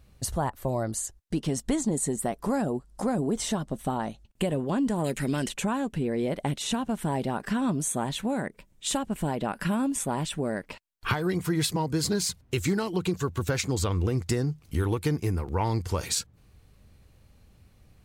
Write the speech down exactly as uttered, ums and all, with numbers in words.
platforms. Because businesses that grow, grow with Shopify. Get a one dollar per month trial period at shopify.com slash work. Shopify.com slash work. Hiring for your small business? If you're not looking for professionals on LinkedIn, you're looking in the wrong place.